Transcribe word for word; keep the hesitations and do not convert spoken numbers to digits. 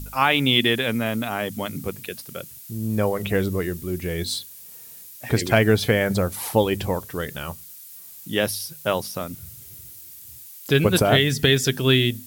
I needed, and then I went and put the kids to bed. No one cares about your Blue Jays because hey, Tigers fans are fully torqued right now. Yes, El Son. Didn't What's the that? Jays basically